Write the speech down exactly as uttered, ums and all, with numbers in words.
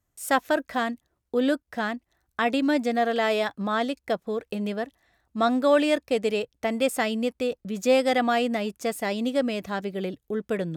സഫർ ഖാൻ, ഉലുഗ് ഖാൻ, അടിമ ജനറലായ മാലിക് കഫൂർ എന്നിവർ മംഗോളിയർക്കെതിരെ തന്റെ സൈന്യത്തെ വിജയകരമായി നയിച്ച സൈനിക മേധാവികളിൽ ഉൾപ്പെടുന്നു.